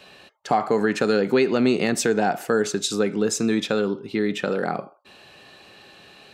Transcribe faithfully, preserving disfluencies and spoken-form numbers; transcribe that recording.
talk over each other. Like, wait, let me answer that first. It's just like listen to each other, hear each other out.